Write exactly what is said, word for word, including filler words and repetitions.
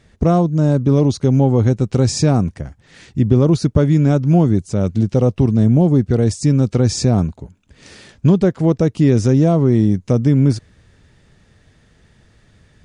Праўдная беларуская мова — гэта трасянка, і беларусы павінны адмовіцца ад літаратурнай мовы і перайсці на трасянку. Ну так вот такія заявы, і тады мы